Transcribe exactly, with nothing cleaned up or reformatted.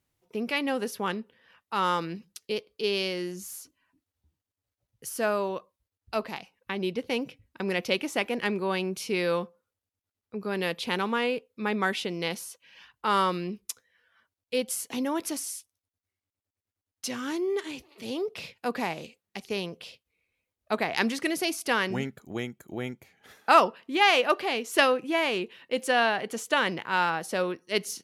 think I know this one. Um, it is so okay. I need to think. I'm going to take a second. I'm going to I'm going to channel my my Martianness. Um, it's I know it's a stun, I think. Okay, I think. Okay, I'm just going to say stun. Wink, wink, wink. Oh, yay. Okay. So, yay. It's a it's a stun. Uh so it's